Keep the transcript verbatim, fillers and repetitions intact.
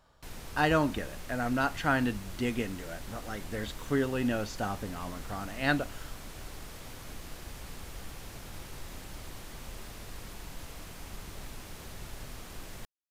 I don't get it, and I'm not trying to dig into it, but, like, there's clearly no stopping Omicron, and